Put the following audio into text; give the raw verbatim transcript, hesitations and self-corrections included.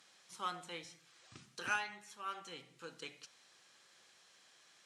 zwanzig dreiundzwanzig Prediction.